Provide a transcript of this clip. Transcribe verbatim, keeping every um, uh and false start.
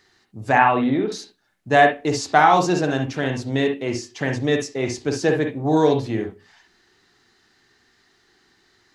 values that espouses and then transmit a, transmits a specific worldview.